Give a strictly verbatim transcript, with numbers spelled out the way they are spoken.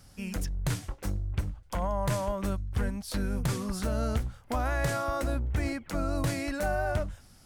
eat on all the principles of why all the people we love